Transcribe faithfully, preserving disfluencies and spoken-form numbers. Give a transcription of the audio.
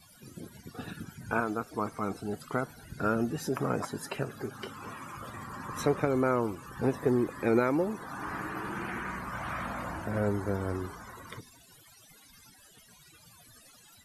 And that's my fancy knit scrap. And this is nice, it's Celtic. It's some kind of mound, and it's been enameled. And um,